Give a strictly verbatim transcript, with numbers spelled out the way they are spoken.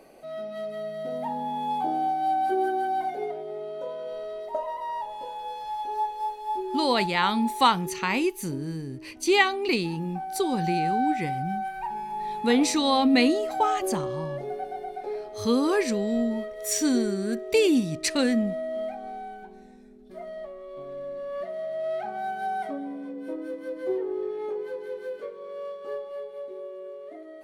洛阳访才子，江岭作留人。闻说梅花早，何如此地春？